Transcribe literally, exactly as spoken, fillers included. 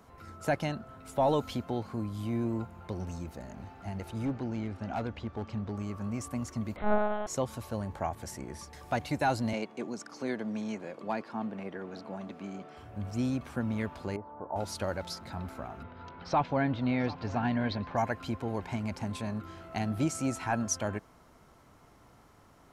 Second, follow people who you believe in. And if you believe, then other people can believe, and these things can be self-fulfilling prophecies. By two thousand eight, it was clear to me that Y Combinator was going to be the premier place for all startups to come from. Software engineers, designers, and product people were paying attention, and V Cs hadn't started